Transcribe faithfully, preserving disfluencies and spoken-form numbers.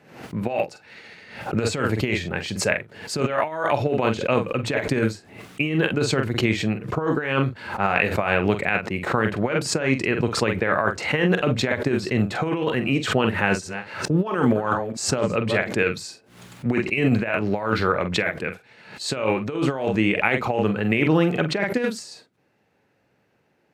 vault. The certification, I should say. So there are a whole bunch of objectives in the certification program. Uh, if I look at the current website, it looks like there are ten objectives in total, and each one has one or more sub-objectives within that larger objective. So those are all the, I call them enabling objectives.